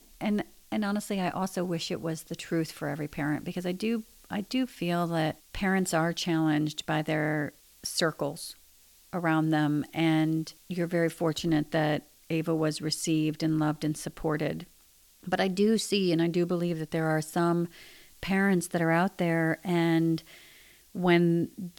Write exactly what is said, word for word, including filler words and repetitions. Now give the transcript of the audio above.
And and honestly, I also wish it was the truth for every parent, because I do I do feel that parents are challenged by their circles around them. And you're very fortunate that Ava was received and loved and supported. But I do see and I do believe that there are some parents that are out there, and when